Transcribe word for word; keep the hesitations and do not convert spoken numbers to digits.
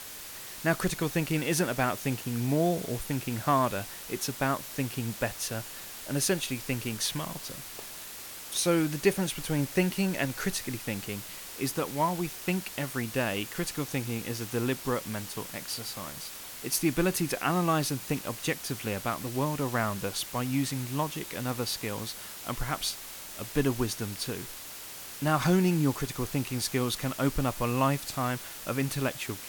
Now, critical thinking isn't about thinking more or thinking harder, it's about thinking better and essentially thinking smarter. So the difference between thinking and critically thinking is that while we think every day, critical thinking is a deliberate mental exercise. It's the ability to analyse and think objectively about the world around us by using logic and other skills, and perhaps a bit of wisdom too. Now, honing your critical thinking skills can open up a lifetime of intellectual